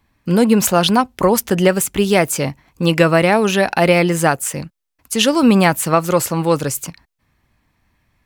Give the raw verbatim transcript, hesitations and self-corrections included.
Многим сложна просто для восприятия, не говоря уже о реализации. Тяжело меняться во взрослом возрасте.